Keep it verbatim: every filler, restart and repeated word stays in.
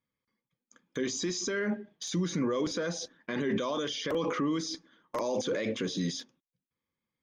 Her sister, Susan Rosas, and her daughter Sheryl Cruz are also actresses.